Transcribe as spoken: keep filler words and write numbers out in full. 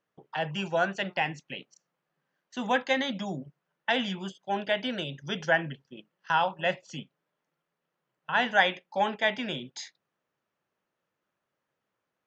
at the ones and tens place. So what can I do? I'll use concatenate with run between. How? Let's see. I'll write concatenate